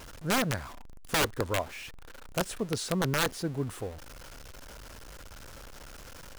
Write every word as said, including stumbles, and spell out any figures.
There now, thought Gavroche, that's what the summer nights are good for.